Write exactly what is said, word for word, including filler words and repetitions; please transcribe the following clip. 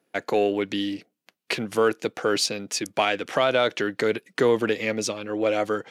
That goal would be convert the person to buy the product or go to, go over to Amazon or whatever.